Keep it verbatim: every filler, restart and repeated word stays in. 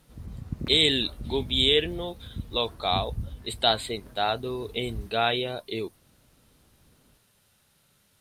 El gobierno local está sentado en Gaia Eu.